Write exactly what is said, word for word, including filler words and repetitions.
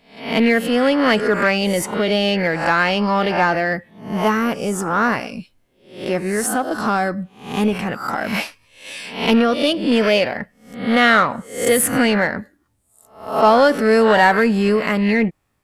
and you're feeling like your brain is quitting or dying altogether, that is why. Give yourself a carb, any kind of carb, and you'll thank me later. Now, disclaimer, follow through whatever you and your